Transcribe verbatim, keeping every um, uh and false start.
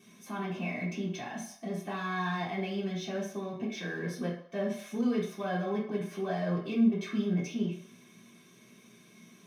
Sonicare teach us is that, and they even show us the little pictures with the fluid flow, the liquid flow in between the teeth.